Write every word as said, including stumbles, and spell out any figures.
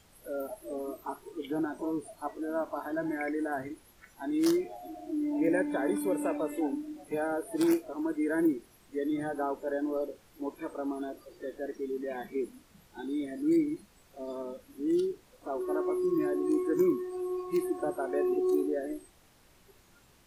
जन आक्रोश आपल्याला पाहायला मिळालेला आहे आणि गेल्या चाळीस वर्षापासून ह्या श्री अहमद इराणी यांनी ह्या गावकऱ्यांवर मोठ्या प्रमाणात अत्याचार केलेले आहेत आणि यांनी ही सावकारापासून मिळालेली जमीन ही सुद्धा ताब्यात घेतलेली आहे।